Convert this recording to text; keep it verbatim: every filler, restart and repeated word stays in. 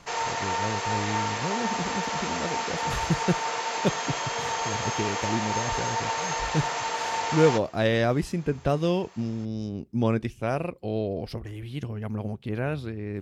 Luego, eh, habéis intentado mmm, monetizar o sobrevivir, o llámalo como quieras, eh,